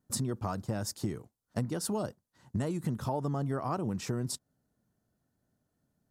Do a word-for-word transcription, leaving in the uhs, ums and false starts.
It's in your podcast queue. And guess what? Now you can call them on your auto insurance